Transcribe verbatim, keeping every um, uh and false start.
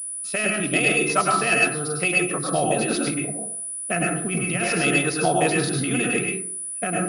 Santa Fe May, in some sense, was taken from small business people. And we decimated the small business community. And